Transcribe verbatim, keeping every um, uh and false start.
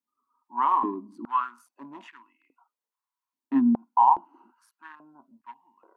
Rhodes was initially an off-spin bowler.